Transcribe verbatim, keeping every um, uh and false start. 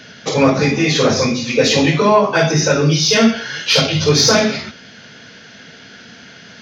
On a traité sur la sanctification du corps, un Thessaloniciens, chapitre cinq,